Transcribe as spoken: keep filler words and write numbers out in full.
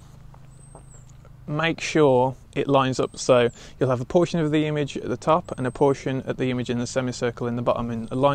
make sure it lines up, so you'll have a portion of the image at the top and a portion at the image in the semicircle in the bottom, and align